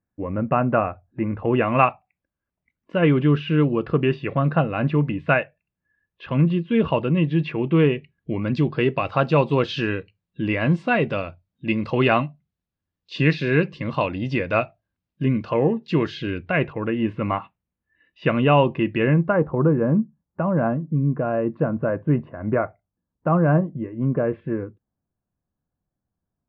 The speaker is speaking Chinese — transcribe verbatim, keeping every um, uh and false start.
我们班的领头羊了。再有就是我特别喜欢看篮球比赛，成绩最好的那支球队，我们就可以把它叫做是联赛的领头羊。其实挺好理解的，领头就是带头的意思嘛。想要给别人带头的人，当然应该站在最前边，当然也应该是